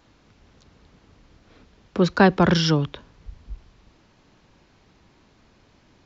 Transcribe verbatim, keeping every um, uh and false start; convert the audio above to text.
пускай порежет